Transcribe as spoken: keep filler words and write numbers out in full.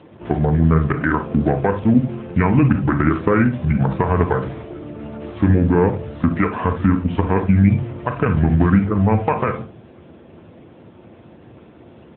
pembangunan daerah Kubah Pasu yang lebih berdaya saing di masa hadapan. Semoga setiap hasil usaha ini akan memberikan manfaat